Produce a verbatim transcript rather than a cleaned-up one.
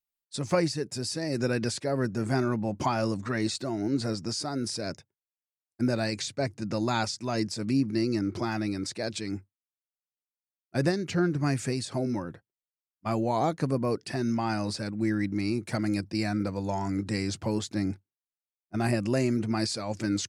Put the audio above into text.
Suffice it to say that I discovered the venerable pile of grey stones as the sun set, and that I expected the last lights of evening in planning and sketching. I then turned my face homeward. My walk of about ten miles had wearied me, coming at the end of a long day's posting, and I had lamed myself in